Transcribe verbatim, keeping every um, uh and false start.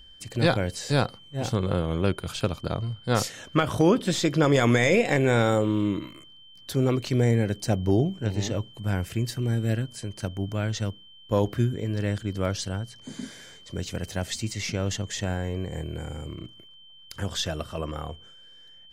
Die knappert. Ja, ja. ja. dat is een, een leuke, gezellige dame. Ja. Maar goed, dus ik nam jou mee en um, toen nam ik je mee naar de Taboe. Dat mm-hmm. is ook waar een vriend van mij werkt. Een Taboe-bar is heel popu in de Regulier Dwarsstraat. Het is een beetje waar de travestietenshows ook zijn en um, heel gezellig allemaal.